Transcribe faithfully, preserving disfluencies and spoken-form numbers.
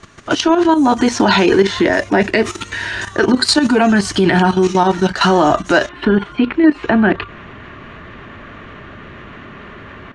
Not sure if I love this or hate this yet. Like, it it looks so good on my skin and I love the colour, but for the thickness and like